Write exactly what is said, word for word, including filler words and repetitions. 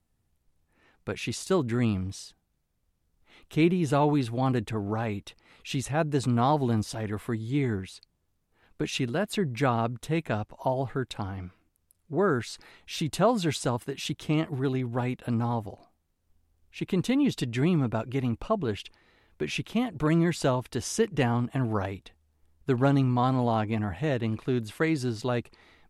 But she still dreams. Katie's always wanted to write. She's had this novel inside her for years. But she lets her job take up all her time. Worse, she tells herself that she can't really write a novel. She continues to dream about getting published, but she can't bring herself to sit down and write. The running monologue in her head includes phrases like,